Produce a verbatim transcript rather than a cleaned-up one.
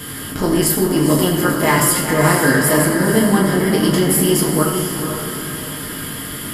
Police will be looking for fast drivers as more than one hundred agencies work